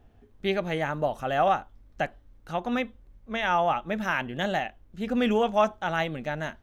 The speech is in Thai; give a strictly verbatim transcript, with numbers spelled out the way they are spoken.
พี่ก็พยายามบอกเขาแล้วอ่ะแต่เขาก็ไม่ไม่เอาอ่ะไม่ผ่านอยู่นั่นแหละพี่ก็ไม่รู้ว่าเพราะอะไรเหมือนกันอ่ะ